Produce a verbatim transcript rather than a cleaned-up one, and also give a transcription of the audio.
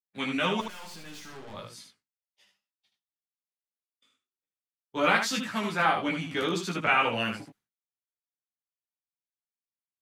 when no one else in Israel was. Well, it actually comes out when he goes to the battle lines.